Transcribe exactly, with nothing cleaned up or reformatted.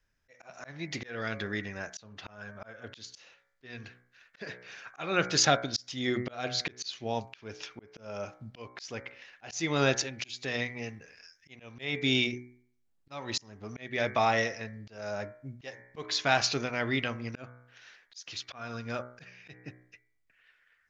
I I need to get around to reading that sometime. I, I've just been, I don't know if this happens to you, but I just get swamped with with uh, books. Like I see one that's interesting, and you know maybe not recently, but maybe I buy it and uh, get books faster than I read them. You know, just keeps piling up.